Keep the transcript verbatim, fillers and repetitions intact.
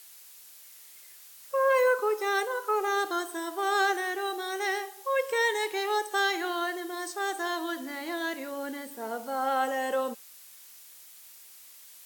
Fáj a kutyának a lába, szavale romale, úgy kell neki, hogy fájjon, más házához ne járjon, szavale rom.